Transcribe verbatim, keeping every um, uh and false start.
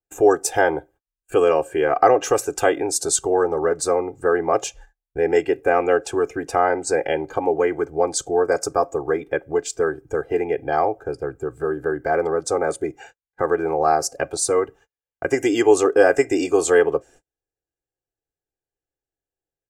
four ten Philadelphia. I don't trust the Titans to score in the red zone very much. They may get down there two or three times and come away with one score. That's about the rate at which they're they're hitting it now, because they're they're very, very bad in the red zone, as we covered in the last episode. I think the Eagles are I think the Eagles are able to